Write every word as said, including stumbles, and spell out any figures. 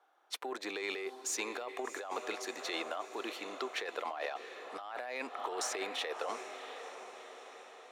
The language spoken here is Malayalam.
ജാജ്പൂർ ജില്ലയിലെ സിംഗാപൂർ ഗ്രാമത്തിൽ സ്ഥിതി ചെയ്യുന്ന ഒരു ഹിന്ദു ക്ഷേത്രമായ നാരായൺ ഗോസെയിൻ ക്ഷേത്രം